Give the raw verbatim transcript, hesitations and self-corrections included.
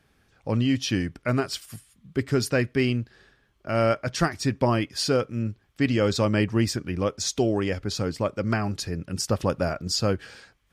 on YouTube, and that's f- because they've been uh, attracted by certain videos I made recently, like the story episodes, like The Mountain and stuff like that. And so